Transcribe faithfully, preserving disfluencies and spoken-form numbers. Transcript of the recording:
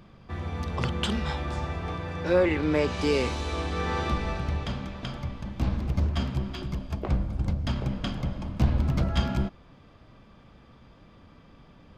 Unuttun mu? Ölmedi.